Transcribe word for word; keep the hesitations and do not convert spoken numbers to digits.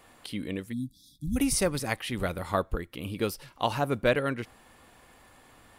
Q interview. What he said was actually rather heartbreaking. He goes, I'll have a better understanding